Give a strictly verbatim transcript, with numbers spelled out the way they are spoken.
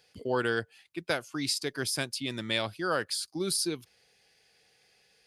Porter. Get that free sticker sent to you in the mail. Here are exclusive